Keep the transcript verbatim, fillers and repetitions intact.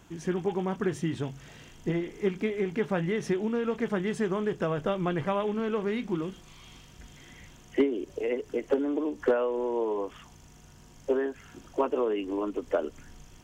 ser un poco más preciso. Eh, el, que, el que fallece, uno de los que fallece, ¿dónde estaba? ¿Estaba manejaba uno de los vehículos? Sí, eh, están involucrados tres, cuatro vehículos en total.